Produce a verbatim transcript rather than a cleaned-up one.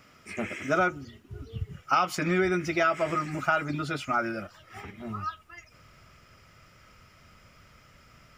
जरा आपसे निवेदन है कि आप अपने मुखार बिंदु से सुना दे जरा।